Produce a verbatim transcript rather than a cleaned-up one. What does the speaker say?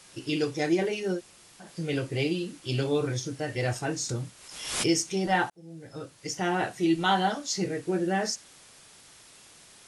y lo que había leído, que me lo creí y luego resulta que era falso, es que era un, estaba filmada, si recuerdas,